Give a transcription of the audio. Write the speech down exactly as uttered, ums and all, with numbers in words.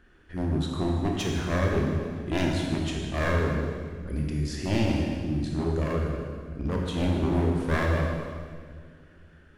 who was called Richard Harding, is Richard Arden, and it is he who is Lord Arden, and not you or your father.